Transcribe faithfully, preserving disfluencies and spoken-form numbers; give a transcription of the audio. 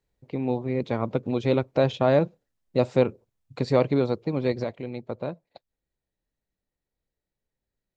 की मूवी है जहाँ तक मुझे लगता है, शायद, या फिर किसी और की भी हो सकती है, मुझे एग्जैक्टली exactly नहीं पता है।